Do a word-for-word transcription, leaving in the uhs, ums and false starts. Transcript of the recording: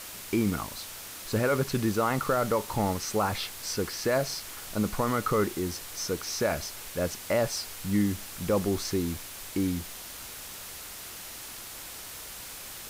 emails. So head over to designcrowd.com slash success and the promo code is success. That's S U C C E.